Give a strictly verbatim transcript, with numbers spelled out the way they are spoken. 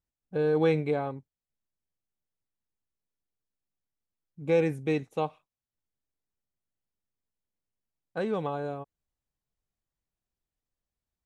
آه وينج يا عم. جاريس بيل صح. ايوه معايا.